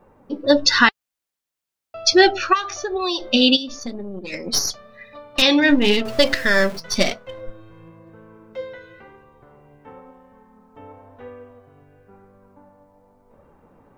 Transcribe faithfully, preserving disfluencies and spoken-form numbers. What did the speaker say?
of time to approximately eighty centimeters and removed the curved tip.